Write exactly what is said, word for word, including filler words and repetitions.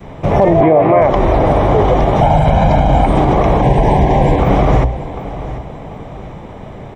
คนเยอะมาก